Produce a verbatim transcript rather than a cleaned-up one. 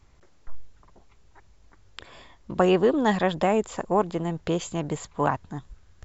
боевым награждается орденом песня бесплатно